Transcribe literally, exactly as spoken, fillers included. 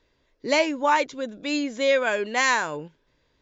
Lay white with V zero now.